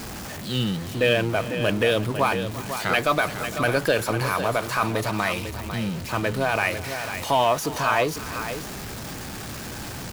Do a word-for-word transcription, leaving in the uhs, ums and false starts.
เดินแบบเหมือนเดิมทุกวันแล้วก็แบบมันก็เกิดคำถามว่าแบบทำไปทำไมทำไปเพื่ออะไรพอสุดท้าย